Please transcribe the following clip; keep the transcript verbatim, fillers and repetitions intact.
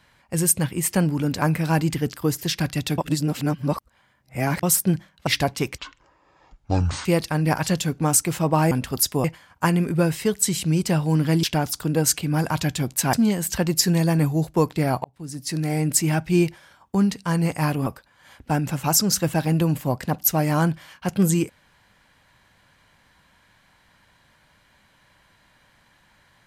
Es ist nach Istanbul und Ankara die drittgrößte Stadt der Türkei. Herr Osten, was Stadt tickt. Man fährt an der Atatürk-Maske vorbei, an Trutzburg, einem über vierzig Meter hohen Relief Staatsgründers Kemal Atatürk zeigt. Mir ist traditionell eine Hochburg der oppositionellen C H P und eine Erdogan. Beim Verfassungsreferendum vor knapp zwei Jahren hatten sie